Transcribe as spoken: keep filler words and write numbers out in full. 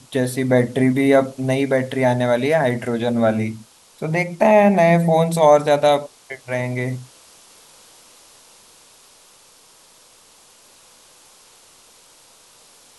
जैसी बैटरी भी अब नई बैटरी आने वाली है हाइड्रोजन वाली। तो देखते हैं नए फोन्स और ज्यादा अपडेट रहेंगे।